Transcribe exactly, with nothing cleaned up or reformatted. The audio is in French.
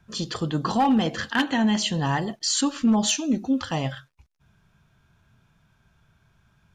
Titre de grand maître international, sauf mention du contraire.